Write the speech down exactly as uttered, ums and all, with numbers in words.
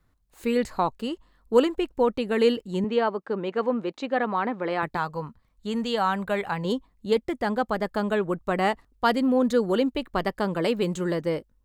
Field hockey Olympic போட்டிகளில் இந்தியாவுக்கு மிகவும் வெற்றிகரமான விளையாட்டாகும். இந்திய ஆண்கள் அணி எட்டு தங்கப் பதக்கங்கள் உட்பட பதின்மூன்று ஒலிம்பிக் பதக்கங்களை வென்றுள்ளது.